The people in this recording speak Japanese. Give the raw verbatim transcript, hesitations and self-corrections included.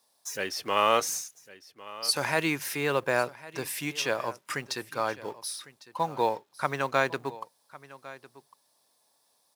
お願いします。So how do you feel about the future of printed guidebooks? 今後、紙のガイドブック